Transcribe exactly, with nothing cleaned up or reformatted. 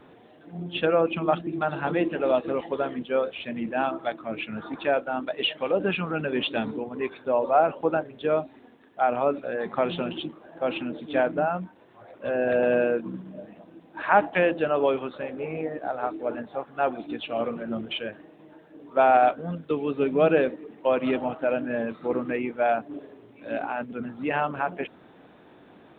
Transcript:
چرا؟ چون وقتی من همه تلاوت‌ها رو خودم اینجا شنیدم و کارشناسی کردم و اشکالاتشون رو نوشتم به عنوان یک داور، خودم اینجا به هر حال کارشناسی کارشناسی کردم، حق جناب آقای حسینی الحق و الانصاف نبود که چهارم اعلام شه و اون دو بزرگوار قاری محترم برونئی و اندونزی هم حقش